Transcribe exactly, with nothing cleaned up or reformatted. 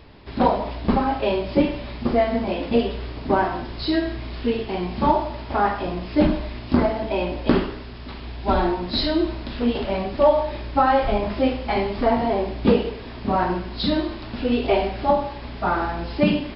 four, five and six, seven and eight, one, two, three and four, five and six, seven and eight, one, two, three and four, five and six and seven and eight, one, two, three and four, five, six.